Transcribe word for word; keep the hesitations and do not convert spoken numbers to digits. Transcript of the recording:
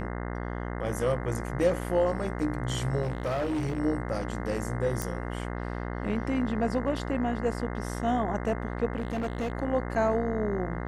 Mas é uma coisa que deforma e tem que desmontar e remontar de dez em dez anos. Eu entendi, mas eu gostei mais dessa opção, até porque eu pretendo até colocar o,